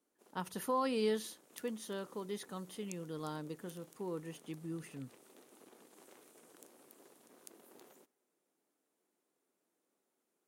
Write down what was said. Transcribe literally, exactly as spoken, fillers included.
After four years, Twin Circle discontinued the line because of poor distribution.